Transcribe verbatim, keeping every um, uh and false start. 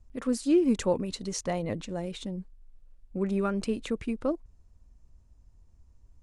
It was you who taught me to disdain adulation. Will you unteach your pupil?